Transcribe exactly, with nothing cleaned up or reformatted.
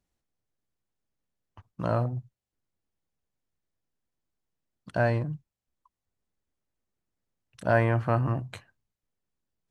اه. ايوه. ايوه فاهمك.